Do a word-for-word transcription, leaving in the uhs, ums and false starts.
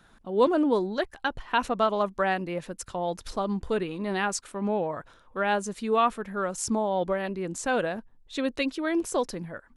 A woman will lick up half a bottle of brandy if it's called plum pudding and ask for more, whereas if you offered her a small brandy and soda, she would think you were insulting her.